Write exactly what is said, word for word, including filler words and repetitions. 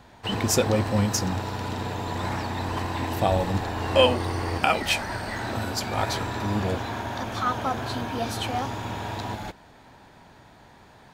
You can set waypoints and follow them. Oh, ouch! Oh, these rocks are brutal. A pop-up G P S trail?